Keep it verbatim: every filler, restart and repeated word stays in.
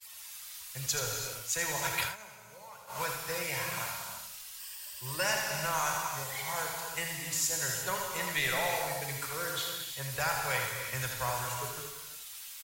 and to say, well, I kind of want what they have. Let not your heart envy sinners. Don't envy at all. We've been encouraged in that way in the Proverbs. But